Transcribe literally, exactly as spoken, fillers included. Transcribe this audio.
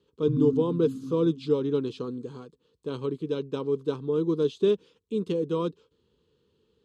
و نوامبر سال جاری را نشان می‌دهد، در حالی که در دوازده ماه گذشته این تعداد